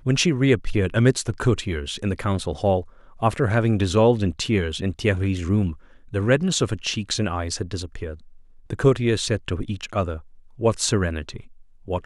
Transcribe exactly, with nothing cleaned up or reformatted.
when she reappeared amidst the courtiers in the council hall, after having dissolved in tears in Thierry's room, the redness of her cheeks and eyes had disappeared. The courtiers said to each other, "What serenity! What